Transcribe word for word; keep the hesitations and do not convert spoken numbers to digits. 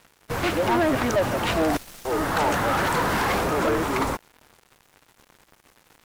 It might be like a full